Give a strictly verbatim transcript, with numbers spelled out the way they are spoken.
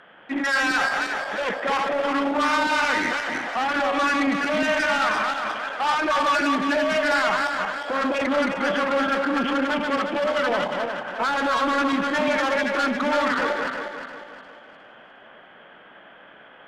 Escapó Uruguay, a la manicera, a la manicera, cuando el golpe sobre la cruz no por fuera, a la manicera del Tancón.